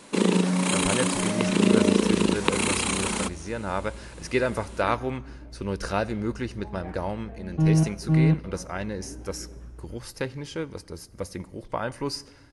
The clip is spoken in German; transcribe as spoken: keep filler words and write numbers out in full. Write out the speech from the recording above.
Kampagne zu genießen, dass ich zwischendrin irgendwas zu neutralisieren habe. Es geht einfach darum, so neutral wie möglich mit meinem Gaumen in ein Tasting zu gehen. Und das eine ist das Geruchstechnische, was, das, was den Geruch beeinflusst.